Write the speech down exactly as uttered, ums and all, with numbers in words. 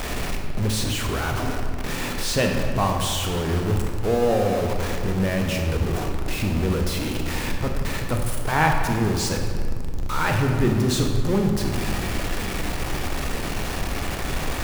Missus Rattle, said Bob Sawyer with all imaginable humility. But the fact is that I have been disappointed.